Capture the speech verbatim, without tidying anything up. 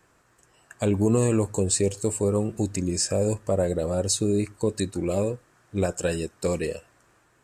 Algunos de los conciertos fueron utilizados para grabar su disco titulado "La Trayectoria".